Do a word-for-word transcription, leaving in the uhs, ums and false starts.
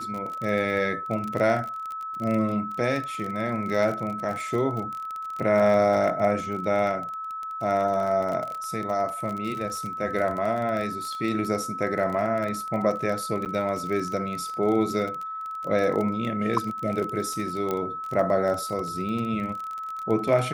é, comprar um pet, né, um gato, um cachorro, para ajudar a, sei lá, a família a se integrar mais, os filhos a se integrar mais, combater a solidão, às vezes, da minha esposa, é, ou minha mesmo, quando eu preciso trabalhar sozinho. Ou tu acha